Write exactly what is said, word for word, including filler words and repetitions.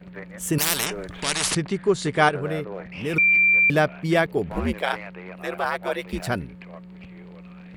सिन्हाले परिस्थितिको शिकार हुने निर्दयी महिला पियाको भूमिका निर्वाह गरेकी छन्।